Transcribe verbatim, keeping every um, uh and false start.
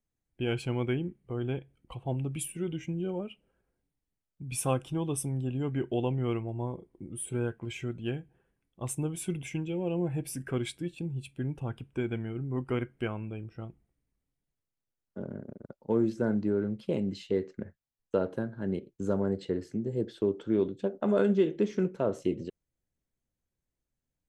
Bir aşamadayım. Böyle kafamda bir sürü düşünce var. Bir sakin olasım geliyor, bir olamıyorum ama süre yaklaşıyor diye. Aslında bir sürü düşünce var ama hepsi karıştığı için hiçbirini takipte edemiyorum. Böyle garip bir andayım şu an. Ee, O yüzden diyorum ki endişe etme. Zaten hani zaman içerisinde hepsi oturuyor olacak. Ama öncelikle şunu tavsiye edeceğim.